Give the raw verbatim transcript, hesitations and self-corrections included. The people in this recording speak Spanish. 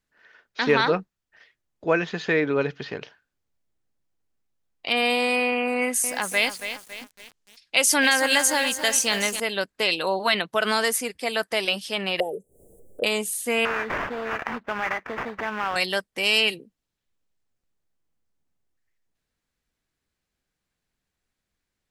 Ajá. ¿cierto? ¿Cuál es ese lugar especial? Es, a ver, es una de las habitaciones del hotel, o bueno, por no decir que el hotel en general. Ese, ese, ay, ¿cómo era que se llamaba el hotel?